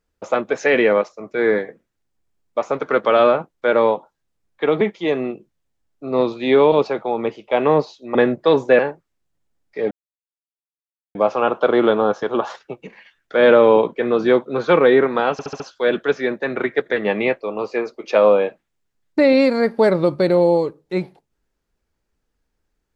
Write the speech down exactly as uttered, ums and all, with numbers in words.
bastante seria, bastante, bastante preparada, pero creo que quien nos dio, o sea, como mexicanos, momentos de, que va a sonar terrible no decirlo así, pero que nos dio, nos hizo reír más fue el presidente Enrique Peña Nieto, no sé si has escuchado de él. Sí, recuerdo, pero eh,